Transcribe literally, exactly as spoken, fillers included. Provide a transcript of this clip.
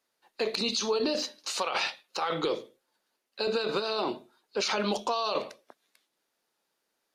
Akken i tt-twala tefreḥ, tɛeggeḍ: A baba, acḥal meqqer!